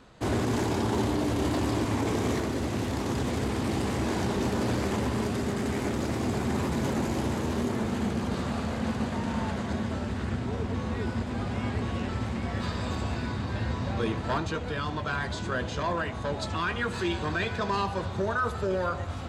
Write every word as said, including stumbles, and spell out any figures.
The bunch up down the back stretch. All right, folks, on your feet when they come off of corner four.